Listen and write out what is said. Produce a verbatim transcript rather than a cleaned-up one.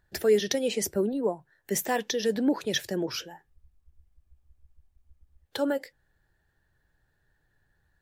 Twoje życzenie się spełniło, wystarczy, że dmuchniesz w tę muszlę. Tomek